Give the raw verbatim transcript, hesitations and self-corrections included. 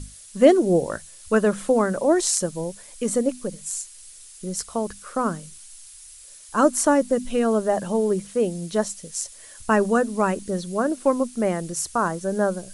Then war, whether foreign or civil, is iniquitous. It is called crime. Outside the pale of that holy thing, justice, by what right does one form of man despise another?